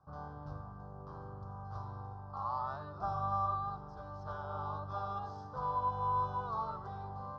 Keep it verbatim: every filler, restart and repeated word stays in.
I love to tell the story